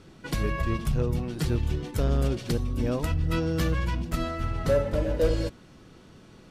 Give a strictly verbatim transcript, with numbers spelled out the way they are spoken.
Việc truyền thông giúp ta gần nhau hơn.